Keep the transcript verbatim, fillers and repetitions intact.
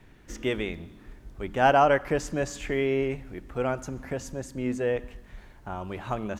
Thanksgiving. We got out our Christmas tree, we put on some Christmas music, um, we hung the